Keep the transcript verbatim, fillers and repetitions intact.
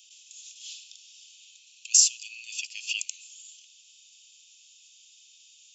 Посуда нафиг Афина.